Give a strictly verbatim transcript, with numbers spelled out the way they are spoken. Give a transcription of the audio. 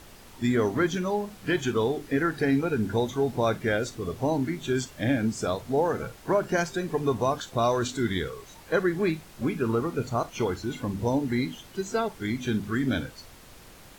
the original digital entertainment and cultural podcast for the Palm Beaches and South Florida. Broadcasting from the Vox Power Studios. Every week, we deliver the top choices from Palm Beach to South Beach in three minutes.